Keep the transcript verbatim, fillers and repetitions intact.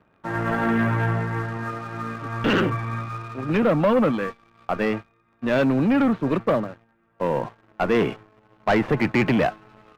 ഉണ്ണിയുടെ അമ്മാവനല്ലേ? അതെ, ഞാൻ ഉണ്ണിയുടെ ഒരു സുഹൃത്താണ്. ഓ അതെ, പൈസ കിട്ടിയിട്ടില്ല.